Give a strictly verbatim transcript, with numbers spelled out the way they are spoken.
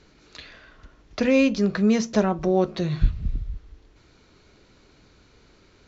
трейдинг место работы